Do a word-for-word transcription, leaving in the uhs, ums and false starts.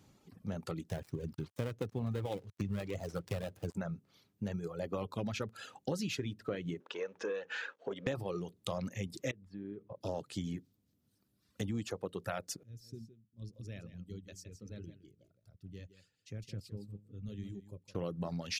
mentalitású edzőt szeretett volna, de valószínűleg ehhez a kerethez nem, nem ő a legalkalmasabb. Az is ritka egyébként, hogy bevallottan egy edző, aki egy új csapatot át, az, az elmondja, hogy beszélt az elődjével. Tehát ugye Csercseszlov nagyon jó kapcsolatban van